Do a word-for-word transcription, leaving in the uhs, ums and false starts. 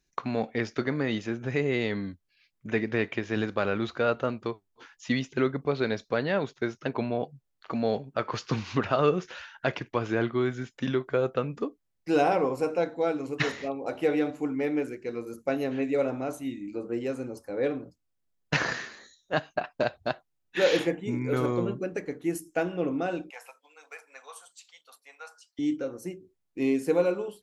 Como esto que me dices de, de, de que se les va la luz cada tanto, si viste lo que pasó en España, ustedes están como, como acostumbrados a que pase algo de ese estilo cada tanto. Claro, o sea, tal cual, nosotros estábamos, aquí habían full memes de que los de España media hora más y los veías en las cavernas. Claro, es que aquí, o sea, toma en No. cuenta que aquí es tan normal que hasta tú ne- ves negocios chiquitos, tiendas chiquitas, así, eh, se va la luz